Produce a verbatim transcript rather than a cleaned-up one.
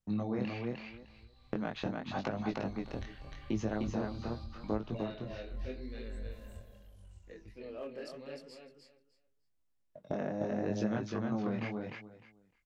ومنوير. فيلم أكشن محترم جدا جدا. إذا راوند أب برضه. الفيلم الفيلم الأول ده اسمه إيه؟ آه زمان فروم نوير.